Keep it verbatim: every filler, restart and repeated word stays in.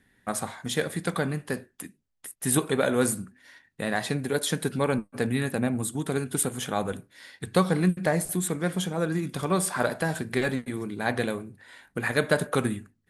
اه صح، مش هيبقى في طاقه ان انت ت- ت- تزق بقى الوزن. يعني عشان دلوقتي عشان تتمرن تمرينه تمام مظبوطه لازم توصل الفشل العضلي. الطاقه اللي انت عايز توصل بيها الفشل العضلي دي انت خلاص حرقتها في الجري والعجله وال- والحاجات بتاعت الكارديو.